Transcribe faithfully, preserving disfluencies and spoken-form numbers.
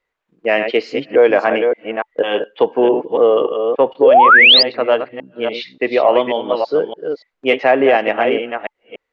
Yani kesinlikle öyle. Hani e, topu e, toplu oynayabilmeye kadar genişlikte bir alan olması yeterli yani. Hani